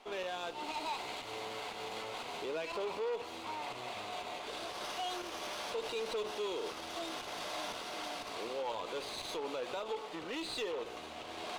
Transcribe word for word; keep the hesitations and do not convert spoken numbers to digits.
Yeah. You like tofu? Cooking tofu. Wow, that's so nice. That looks delicious.